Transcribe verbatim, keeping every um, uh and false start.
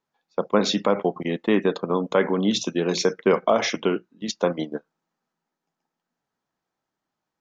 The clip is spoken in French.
Sa principale propriété est d'être un antagoniste des récepteurs H de l'histamine.